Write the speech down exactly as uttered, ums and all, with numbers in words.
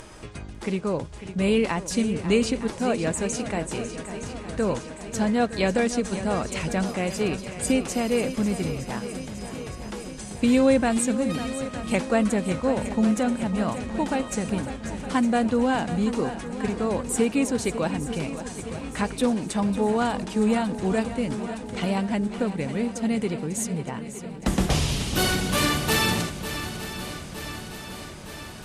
그리고 매일 아침 네 시부터 여섯 시까지 또 저녁 여덟 시부터 자정까지 세 차례 보내드립니다. 비오에이 방송은 객관적이고 공정하며 포괄적인 한반도와 미국 그리고 세계 소식과 함께 각종 정보와 교양, 오락 등 다양한 프로그램을 전해드리고 있습니다.